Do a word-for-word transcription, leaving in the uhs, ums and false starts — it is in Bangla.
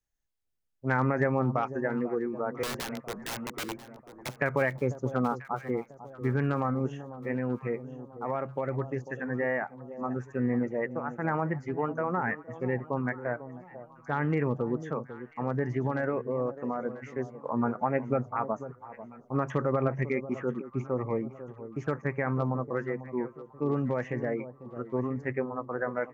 মানে আমরা যেমন বাসে জার্নি করি বা ট্রেনে জার্নি জার্নি করি, একটার পর একটা স্টেশন আসে, বিভিন্ন মানুষ ট্রেনে উঠে, আবার পরবর্তী স্টেশনে যায় মানুষজন নেমে যায়। তো আসলে আমাদের জীবনটাও না আসলে এরকম একটা জার্নির মতো, বুঝছো? আমাদের জীবনেরও আহ, তোমার বিশেষ মানে অনেকগুলো ভাব আছে। আমরা ছোটবেলা থেকে কিশোর কিশোর হই, কিশোর থেকে আমরা মনে করো যে একটু তরুণ বয়সে যাই, তারপরে তরুণ থেকে মনে করো যে আমরা